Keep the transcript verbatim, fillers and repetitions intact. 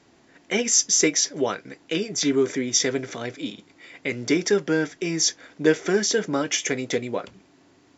X six one eight zero three seven five E and date of birth is the first of March twenty twenty one.